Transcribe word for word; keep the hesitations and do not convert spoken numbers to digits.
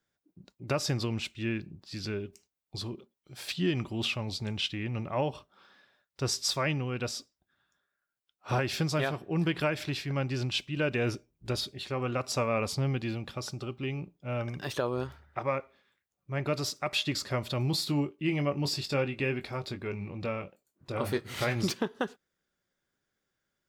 dass in so einem Spiel diese so vielen Großchancen entstehen und auch das zwei null, das ah, ich finde es einfach ja. unbegreiflich, wie man diesen Spieler, der das, ich glaube Latza war das, ne, mit diesem krassen Dribbling. Ähm, ich glaube. Aber mein Gott, das Abstiegskampf, da musst du, irgendjemand muss sich da die gelbe Karte gönnen und da, da rein.